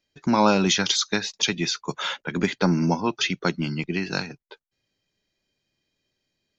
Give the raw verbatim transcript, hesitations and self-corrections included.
malé lyžařské středisko, tak bych tam mohl případně někdy zajet.